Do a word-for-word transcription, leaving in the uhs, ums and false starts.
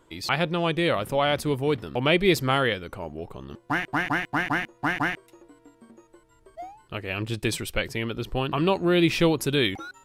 I had no idea. I thought I had to avoid them. Or maybe it's Mario that can't walk on them. Okay, I'm just disrespecting him at this point. I'm not really sure what to do.